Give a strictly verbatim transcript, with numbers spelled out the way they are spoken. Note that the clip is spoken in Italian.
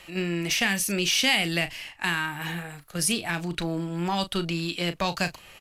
Mm, Charles Michel ha, così, ha avuto un moto di eh, poca